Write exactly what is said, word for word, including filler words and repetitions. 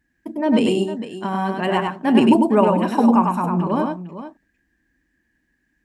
Nó bị, ờ, gọi là, nó bị book rồi, nó không còn phòng nữa.